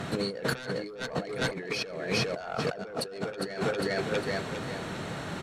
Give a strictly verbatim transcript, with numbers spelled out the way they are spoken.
I mean, currently, you're on a computer showing. Uh, I've got a program, program, program, program.